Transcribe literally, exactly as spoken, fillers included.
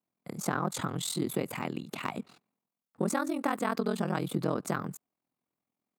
想要尝试，所以才离开。我相信大家多多少少也许都有这样子